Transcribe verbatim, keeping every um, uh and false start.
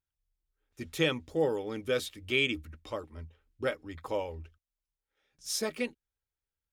The temporal investigative department, Brett recalled. Second,